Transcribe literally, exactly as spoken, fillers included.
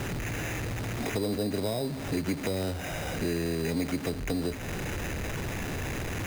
Acabamos em intervalo, a equipa é uma equipa que estamos a